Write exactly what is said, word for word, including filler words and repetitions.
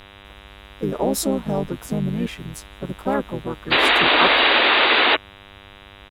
They also held examinations for the clerical workers to up